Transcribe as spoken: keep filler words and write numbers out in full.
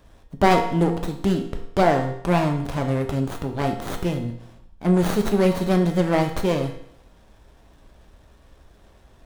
The bite looked a deep, dull brown colour against the white skin, and was situated under the right ear.